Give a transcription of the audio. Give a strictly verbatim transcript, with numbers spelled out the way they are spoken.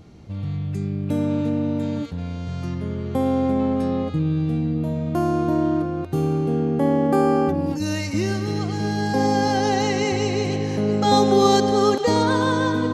Người yêu ơi, bao mùa thu đã